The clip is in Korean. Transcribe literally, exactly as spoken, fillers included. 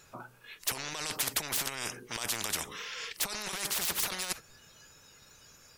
정말로 뒤통수를 맞은 거죠. 천구백칠십삼 년